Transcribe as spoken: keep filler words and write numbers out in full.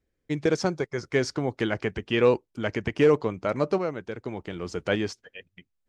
Interesante, que es, que es como que la que te quiero, la que te quiero contar. No te voy a meter como que en los detalles técnicos